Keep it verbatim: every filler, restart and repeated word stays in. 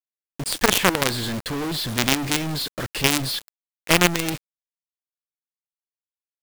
It specializes in toys, video games, arcades, anime,